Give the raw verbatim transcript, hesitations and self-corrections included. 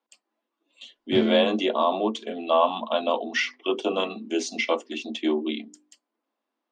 Wir wählen die Armut im Namen einer umstrittenen wissenschaftlichen Theorie.